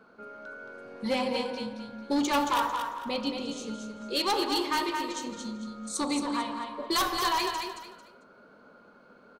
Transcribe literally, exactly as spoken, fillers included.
रहने, पूजा पाठ, मेडिटेशन एवं रिहैबिलिटेशन की सुविधाएं उपलब्ध कराई